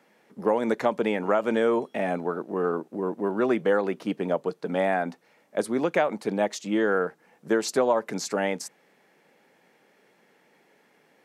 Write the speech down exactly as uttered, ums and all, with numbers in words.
growing the company in revenue, and we're, we're, we're, we're really barely keeping up with demand. As we look out into next year, there still are constraints.